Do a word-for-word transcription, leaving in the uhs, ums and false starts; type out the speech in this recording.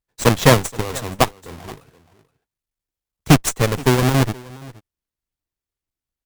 som tjänstgör som vattenhål. Tipstelefonen